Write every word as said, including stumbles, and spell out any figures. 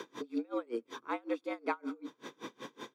humility. I understand, God, who